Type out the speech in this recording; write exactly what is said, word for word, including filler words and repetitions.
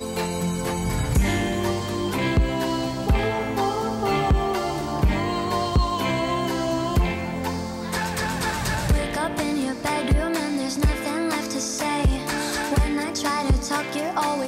You're always